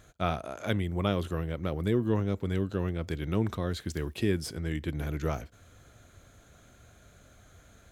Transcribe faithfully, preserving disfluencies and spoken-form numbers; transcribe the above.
Uh, I mean, when I was growing up, not when they were growing up. When they were growing up, they didn't own cars because they were kids and they didn't know how to drive.